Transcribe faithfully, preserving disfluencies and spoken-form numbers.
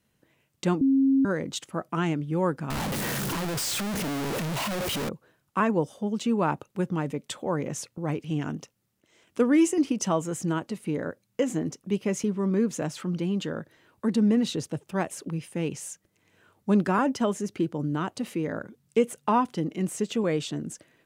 Don't be discouraged, for I am your God. I will strengthen you and help you. I will hold you up with my victorious right hand. The reason he tells us not to fear isn't because he removes us from danger or diminishes the threats we face. When God tells his people not to fear, it's often in situations